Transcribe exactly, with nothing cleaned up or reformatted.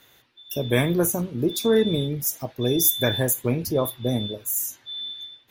Kabanglasan literally means a place that has plenty of banglas.